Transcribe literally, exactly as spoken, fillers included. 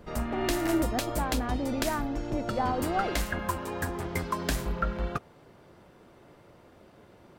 มันหยุดราชการนะดูหรือยังหยุดยาวด้วย